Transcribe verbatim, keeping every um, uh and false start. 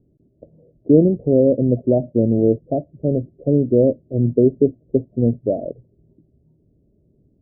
Joining Correa and McLaughlin were saxophonist Kenny Garrett and bassist Chris McBride.